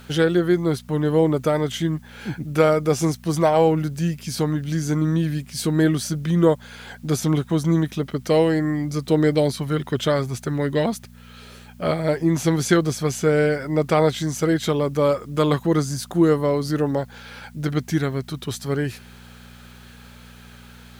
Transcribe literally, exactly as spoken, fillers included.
Želje vedno izpolnjeval na ta način, da, da sem spoznaval ljudi, ki so mi bili zanimivi, ki so imeli vsebino, da sem lahko z njimi klepetal in zato mi je danes v veliko čast, da ste moj gost. Uh, in sem vesel, da sva se na ta način srečala, da, da lahko raziskujeva oziroma debatirava tudi o stvarih.